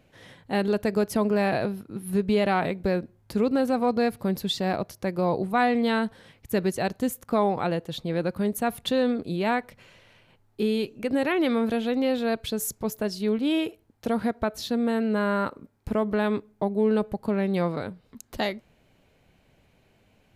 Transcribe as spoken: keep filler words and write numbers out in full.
dlatego ciągle wybiera jakby trudne zawody, w końcu się od tego uwalnia, chce być artystką, ale też nie wie do końca w czym i jak. I generalnie mam wrażenie, że przez postać Julii trochę patrzymy na problem ogólnopokoleniowy. Tak.